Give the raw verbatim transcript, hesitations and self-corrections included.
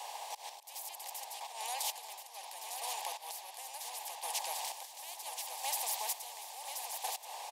десяти тридцати коммунальщиками организован подвоз воды на шести точках. Место с властями города.